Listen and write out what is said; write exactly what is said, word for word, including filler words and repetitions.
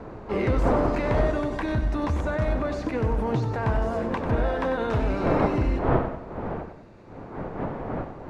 Eu só quero que tu saibas que eu vou estar.